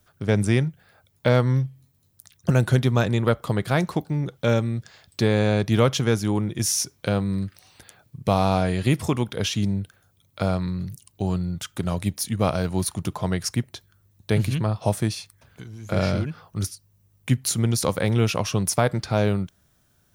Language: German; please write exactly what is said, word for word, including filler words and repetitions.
Wir werden sehen. Ähm, und dann könnt ihr mal in den Webcomic reingucken. Ähm, der, die deutsche Version ist ähm, bei Reprodukt erschienen. Ähm, und genau, gibt es überall, wo es gute Comics gibt. Denke mhm. ich mal, hoffe ich. Wie äh, schön. Und es gibt zumindest auf Englisch auch schon einen zweiten Teil. Und